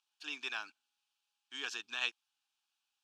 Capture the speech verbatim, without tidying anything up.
LinkedIn-en. Hű, ez egy nej.